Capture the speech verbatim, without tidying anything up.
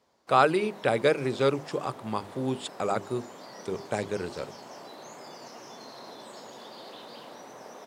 کالی tiger reserve چھُ اکھ محفوٗظ علاقہٕ تہٕ ٹائیگر ریزرو۔